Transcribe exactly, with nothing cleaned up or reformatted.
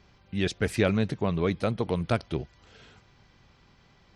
y especialmente cuando hay tanto contacto